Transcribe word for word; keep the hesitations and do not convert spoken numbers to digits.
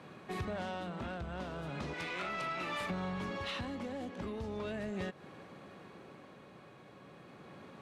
حاجات جوايا